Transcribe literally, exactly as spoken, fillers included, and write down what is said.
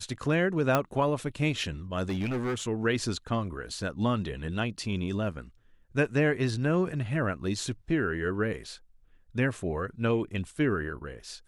declared without qualification by the Universal Races Congress at London in nineteen eleven that there is no inherently superior race, therefore no inferior race,